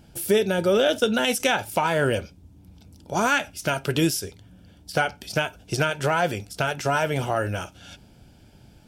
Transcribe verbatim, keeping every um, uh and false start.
fit, and I go, that's a nice guy. Fire him. Why? He's not producing. He's not, he's not, he's not driving. He's not driving hard enough.